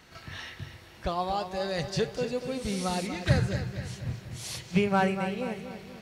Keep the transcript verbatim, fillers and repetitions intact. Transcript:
कावा तेरे जो तो जो कोई बीमारी है कैसे? बीमारी नहीं है।